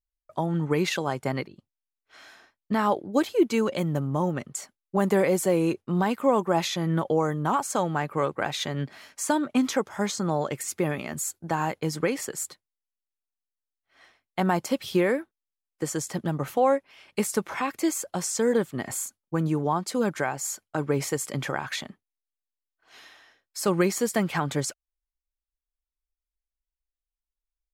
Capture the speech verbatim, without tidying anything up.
own racial identity. Now, what do you do in the moment when there is a microaggression or not so microaggression, some interpersonal experience that is racist? And my tip here, this is tip number four, is to practice assertiveness when you want to address a racist interaction. So racist encounters